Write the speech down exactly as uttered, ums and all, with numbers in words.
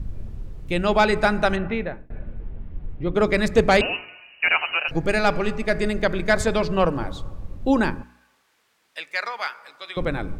que no vale tanta mentira. Yo creo que en este país, para que recupere la política, tienen que aplicarse dos normas. Una, el que roba, el Código Penal.